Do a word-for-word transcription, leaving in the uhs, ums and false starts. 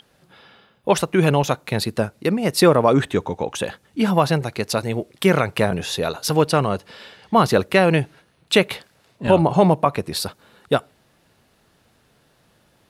Ostat yhden osakkeen sitä ja meet seuraavaan yhtiökokoukseen. Ihan vaan sen takia, että sä oot niinku kerran käynyt siellä. Sä voit sanoa, että mä oon siellä käynyt, check, homma, homma paketissa. Ja